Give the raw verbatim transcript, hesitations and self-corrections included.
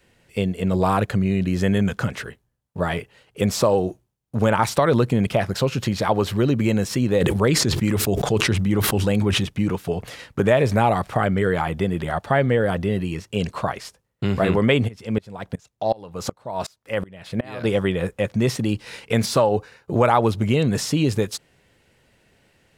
in, in a lot of communities and in the country, right? And so when I started looking into Catholic social teaching, I was really beginning to see that race is beautiful, culture is beautiful, language is beautiful, but that is not our primary identity. Our primary identity is in Christ, mm-hmm. right? We're made in his image and likeness, all of us across every nationality, yeah. every ethnicity. And so what I was beginning to see is that